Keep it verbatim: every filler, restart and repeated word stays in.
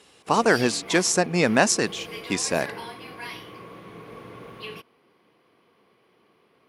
Father has just sent me a message, he said.